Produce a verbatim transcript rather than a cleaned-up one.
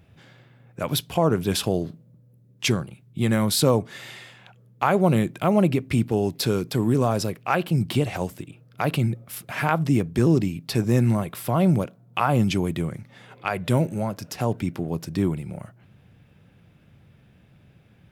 That was part of this whole journey, you know? So I want to I want to get people to to realize, like, I can get healthy. I can f- have the ability to then, like, find what I enjoy doing. I don't want to tell people what to do anymore.